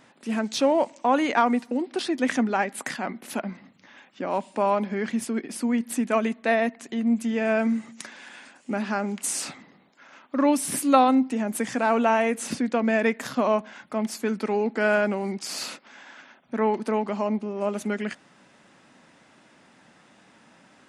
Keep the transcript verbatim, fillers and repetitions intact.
die haben schon alle auch mit unterschiedlichem Leid zu kämpfen. Japan, hohe Suizidalität, Indien, wir haben Russland, die haben sicher auch Leid, Südamerika, ganz viel Drogen und Drogenhandel, alles Mögliche.